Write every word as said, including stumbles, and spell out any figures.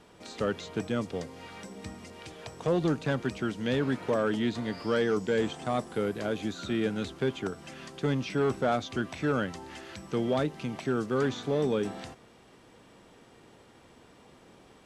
starts to dimple. Colder temperatures may require using a gray or beige top coat, as you see in this picture, to ensure faster curing. The white can cure very slowly